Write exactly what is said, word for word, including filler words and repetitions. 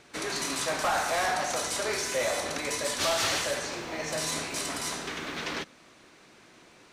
Se apagar essas três telas, seis sete quatro, seis sete cinco, seis sete seis.